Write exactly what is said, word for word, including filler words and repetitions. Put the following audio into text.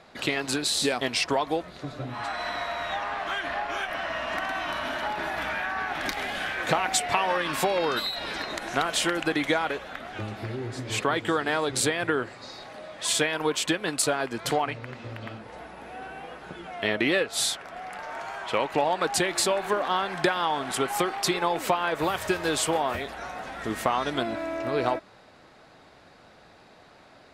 Kansas yeah. and struggled. Cox powering forward. Not sure that he got it. Stryker and Alexander sandwiched him inside the twenty. And he is. So Oklahoma takes over on downs with thirteen oh five left in this one. Who found him and really helped.